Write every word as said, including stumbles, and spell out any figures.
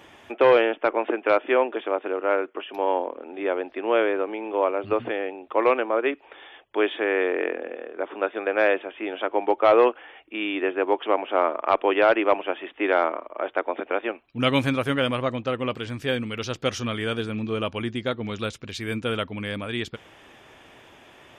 En esta concentración que se va a celebrar el próximo día veintinueve, domingo a las doce en Colón, en Madrid, pues eh, la Fundación de Enaes así nos ha convocado y desde Vox vamos a, a apoyar y vamos a asistir a, a esta concentración. Una concentración que además va a contar con la presencia de numerosas personalidades del mundo de la política, como es la expresidenta de la Comunidad de Madrid.